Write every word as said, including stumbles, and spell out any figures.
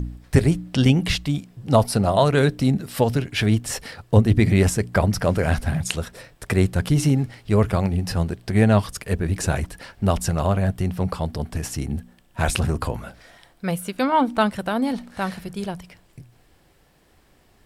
drittlinkste Nationalrätin von der Schweiz. Und ich begrüße ganz, ganz recht herzlich die Greta Gysin, Jahrgang neunzehnhundertdreiundachtzig, eben wie gesagt, Nationalrätin vom Kanton Tessin. Herzlich willkommen. Merci vielmals. Danke, Daniel. Danke für die Einladung.